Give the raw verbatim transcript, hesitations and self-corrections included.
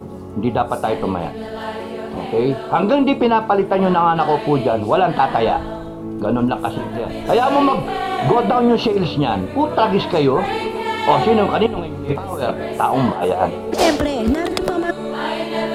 Hindi dapat tayo tumayat. Okay? Hanggang di pinapalitan yung nanganak ko po dyan, walang tataya. Ganun lang kasi yan. Kaya mo mag-go down yung sales niyan. Putragis kayo. O, sino? Kaninong power? Taong bayan. Siyempre, narito